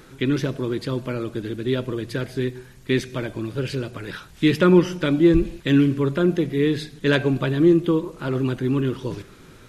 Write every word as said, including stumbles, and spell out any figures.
que no se ha aprovechado para lo que debería aprovecharse, que es para conocerse la pareja. Y estamos también en lo importante que es el acompañamiento a los matrimonios jóvenes.